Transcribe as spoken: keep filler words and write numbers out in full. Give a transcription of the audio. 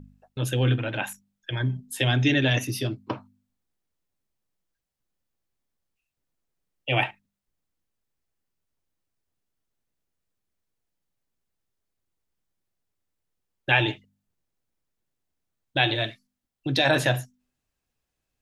no se vuelve para atrás, se, man- se mantiene la decisión. Y bueno, dale, dale, dale. Muchas gracias.